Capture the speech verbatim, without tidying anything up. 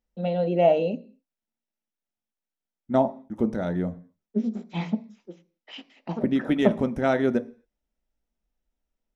Meno di lei? No, il contrario. Quindi, quindi è il Ecco. contrario de-